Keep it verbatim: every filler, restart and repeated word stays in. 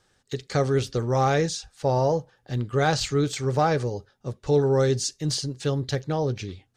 It covers the rise, fall, and grassroots revival of Polaroid's instant film technology.